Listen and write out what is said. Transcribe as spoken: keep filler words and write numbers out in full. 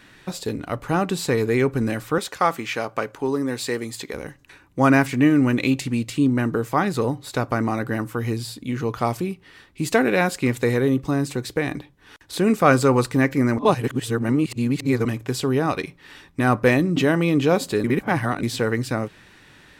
Austin are proud to say they opened their first coffee shop by pooling their savings together. One afternoon when A T B team member Faisal stopped by Monogram for his usual coffee, he started asking if they had any plans to expand. Soon Faisal was connecting them with to make this a reality. Now Ben, Jeremy, and Justin will be serving some